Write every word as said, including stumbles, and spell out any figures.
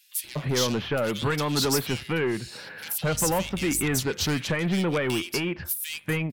here on the show, Bring on the Delicious Food. Her philosophy is that through changing the way we eat, think,